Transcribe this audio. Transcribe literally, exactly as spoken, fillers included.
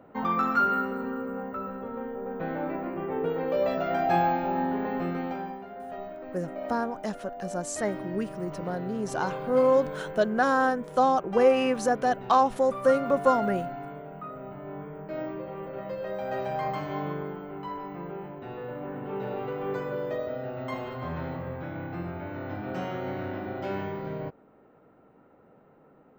With a final effort as I sank weakly to my knees, I hurled the nine thought waves at that awful thing before me.